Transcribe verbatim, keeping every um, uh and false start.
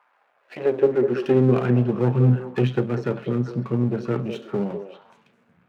Viele Tempel bestehen nur einige Wochen, echte Wasserpflanzen kommen deshalb nicht vor.